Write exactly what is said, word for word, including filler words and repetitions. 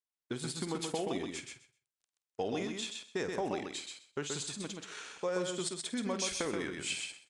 There's just too much foliage. Foliage? Yeah, foliage. There's just too much. Well, there's just too much foliage.